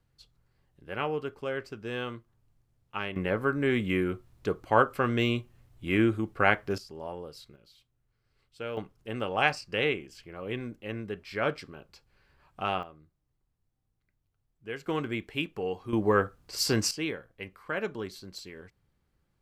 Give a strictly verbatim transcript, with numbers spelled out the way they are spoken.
And then I will declare to them, I never knew you. Depart from me, you who practice lawlessness. So in the last days, you know, in, in the judgment, um, there's going to be people who were sincere, incredibly sincere,